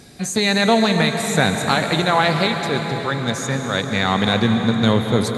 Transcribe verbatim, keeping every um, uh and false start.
See, and it only makes sense. I, you know, I hate to, to bring this in right now. I mean, I didn't know if it was